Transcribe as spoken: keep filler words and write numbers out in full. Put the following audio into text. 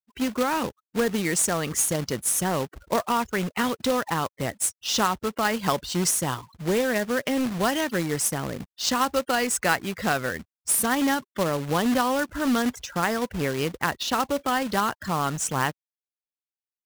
you grow. Whether you're selling scented soap or offering outdoor outfits, Shopify helps you sell. Wherever and whatever you're selling, Shopify's got you covered. Sign up for a one dollar per month trial period at shopify dot com slash